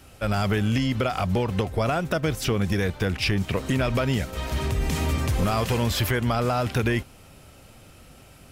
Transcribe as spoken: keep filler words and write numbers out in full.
La nave Libra, a bordo quaranta persone dirette al centro in Albania. Un'auto non si ferma all'alta dei